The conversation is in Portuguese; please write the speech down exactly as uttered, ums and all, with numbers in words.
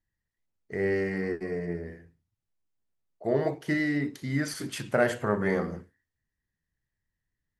É, como que, que isso te traz problema?